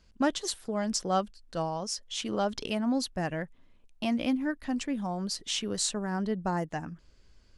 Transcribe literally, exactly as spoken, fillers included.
Much as Florence loved dolls, she loved animals better, and in her country homes she was surrounded by them.